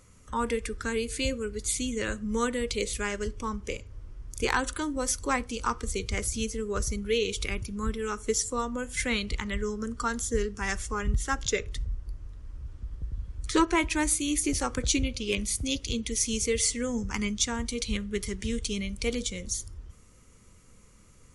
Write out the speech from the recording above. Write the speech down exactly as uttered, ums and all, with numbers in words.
in order to curry favor with Caesar, murdered his rival Pompey. The outcome was quite the opposite, as Caesar was enraged at the murder of his former friend and a Roman consul by a foreign subject. Cleopatra seized this opportunity and sneaked into Caesar's room and enchanted him with her beauty and intelligence.